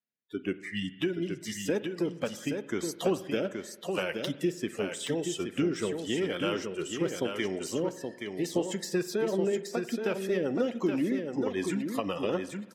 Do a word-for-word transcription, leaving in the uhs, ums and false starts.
Depuis deux mille dix-sept, Patrick Strossda a quitté ses fonctions ce deux janvier à l'âge de soixante et onze ans et son successeur n'est pas tout à fait un inconnu pour les ultramarins.